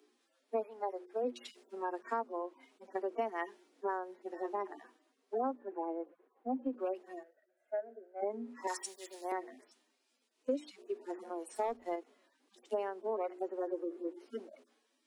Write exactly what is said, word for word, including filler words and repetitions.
Setting out of Bridge to Maracaibo and Cartagena, bound to the Havana, well provided, plenty great men, seventy men, passengers, and mariners. Fish to be presently salted, to stay on board as the weather was good steaming.